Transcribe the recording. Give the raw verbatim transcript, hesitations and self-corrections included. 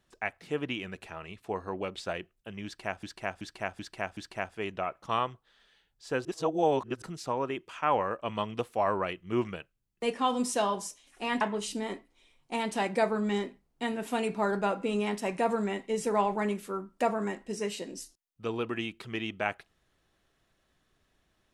activity in the county for her website, a newscafe dot com, says it's a will to consolidate power among the far-right movement. They call themselves anti-establishment, anti-government, and the funny part about being anti-government is they're all running for government positions. The Liberty Committee backed